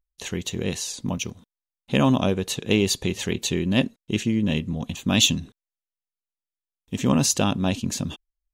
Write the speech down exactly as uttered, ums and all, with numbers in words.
thirty-two S module. Head on over to E S P thirty-two dot net if you need more information. If you want to start making some